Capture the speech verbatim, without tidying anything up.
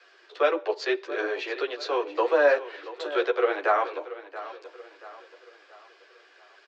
Tvoje pocit, že je to něco nové, co tu je teprve nedávno.